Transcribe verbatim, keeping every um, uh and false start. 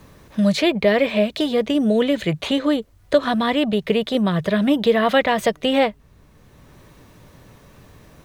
मुझे डर है कि यदि मूल्य वृद्धि हुई तो हमारी बिक्री की मात्रा में गिरावट आ सकती है।